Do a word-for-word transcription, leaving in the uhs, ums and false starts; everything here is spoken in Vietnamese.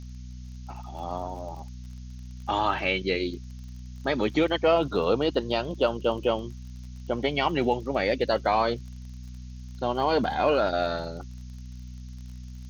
Ồ! Ờ, hèn gì. Mấy bữa trước nó có gửi mấy tin nhắn trong trong trong trong cái nhóm liên quân của mày á cho tao coi. Xong nó mới bảo là